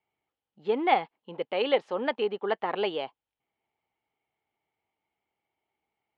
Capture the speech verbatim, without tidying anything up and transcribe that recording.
என்ன இந்த டெய்லர் சொன்ன தேதிக்குள்ள தரலையே?